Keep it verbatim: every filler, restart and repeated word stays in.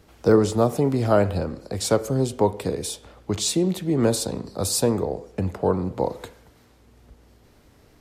There was nothing behind him except for his bookcase, which seemed to be missing a single important book.